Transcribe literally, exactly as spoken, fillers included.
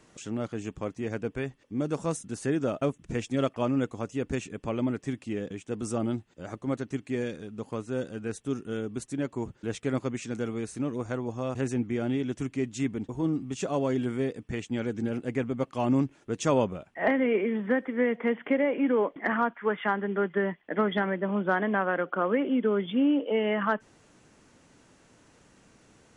Şirnakê ji Partiya H D P me dixwast di serî da ev pêşniyara qanûneke hatiye pêş Parlamentoya Tirkiye işte bizanin hikûmeta Tirkiye dixwaze destûr bistîne ku leşkerên xwe bişîne derveyê sînor û her wiha hêzên biyanî li Tirkiye cîbin. Hûn bi çi awayî li vê pêşniyarê dinêrin eger bibe qanûn ve çawa be? Erê zatî vê tezkere îro hat weşandin do di rojnamê de hûn zanin nava roka wê îro jî hat